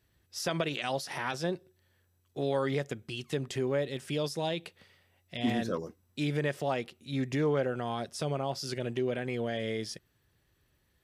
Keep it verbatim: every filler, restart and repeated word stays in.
somebody else hasn't, or you have to beat them to it, it feels like. And even if like you do it or not, someone else is going to do it anyways.